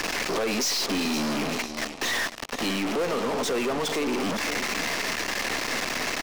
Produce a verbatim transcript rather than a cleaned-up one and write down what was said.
tu raíz y, y bueno, ¿no? O sea, digamos que